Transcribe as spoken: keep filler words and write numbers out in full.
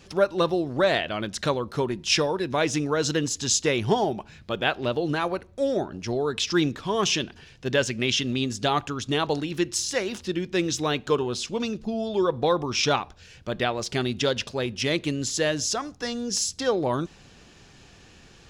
Threat level red on its color-coded chart, advising residents to stay home, but that level now at orange or extreme caution. The designation means doctors now believe it's safe to do things like go to a swimming pool or a barber shop. But Dallas County Judge Clay Jenkins says some things still aren't.